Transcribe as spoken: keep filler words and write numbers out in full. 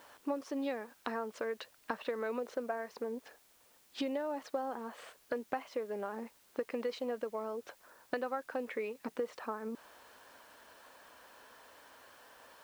"Monseigneur," I answered, after a moment's embarrassment, "you know as well as, and better than I, the condition of the world, and of our country at this time."